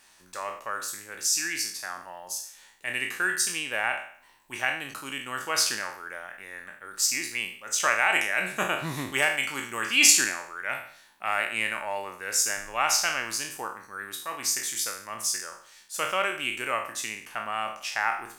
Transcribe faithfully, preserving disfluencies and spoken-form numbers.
dog parks. We've had a series of town halls. And it occurred to me that we hadn't included Northwestern Alberta in, or excuse me, let's try that again. We hadn't included Northeastern Alberta uh, in all of this. And the last time I was in Fort McMurray was probably six or seven months ago. So I thought it would be a good opportunity to come up, chat with